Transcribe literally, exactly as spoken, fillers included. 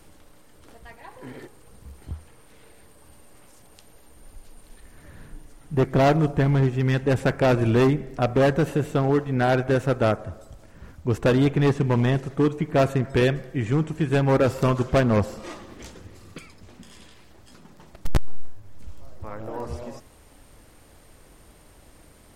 Você tá gravando? Declaro no termo e regimento dessa Casa de Lei aberta a sessão ordinária dessa data. Gostaria que nesse momento todos ficassem em pé e juntos fizemos a oração do Pai Nosso. Pai Nosso que